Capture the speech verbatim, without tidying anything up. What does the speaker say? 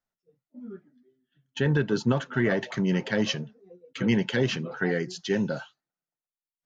Gender does not create communication; communication creates gender.